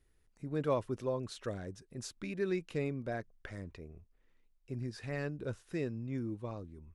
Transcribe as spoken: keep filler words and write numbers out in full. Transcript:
He went off with long strides, and speedily came back panting, in his hand a thin new volume.